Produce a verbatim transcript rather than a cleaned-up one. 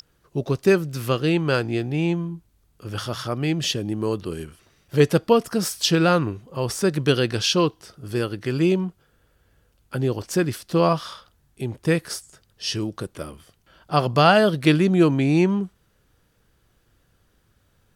הוא כותב דברים מעניינים וחכמים שאני מאוד אוהב. ואת הפודקאסט שלנו, העוסק ברגשות והרגלים, אני רוצה לפתוח עם טקסט שהוא כתב. ארבעה הרגלים יומיים